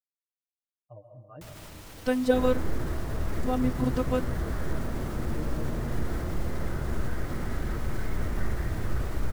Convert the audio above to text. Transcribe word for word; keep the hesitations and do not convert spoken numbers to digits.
Thanjavur Swami कृतपद